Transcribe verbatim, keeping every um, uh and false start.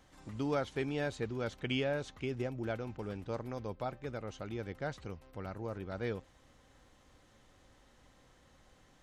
Dúas femias e dúas crías que deambularon polo entorno do Parque da Rosalía de Castro, pola rúa Ribadeo.